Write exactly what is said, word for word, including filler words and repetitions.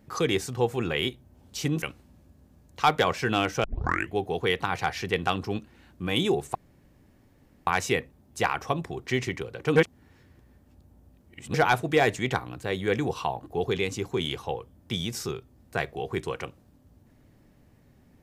克里斯托夫·雷亲证，他表示呢，说美国国会大厦事件当中没有发发现假川普支持者的证据。是 F B I 局长在一月六号国会联席会议后第一次在国会作证。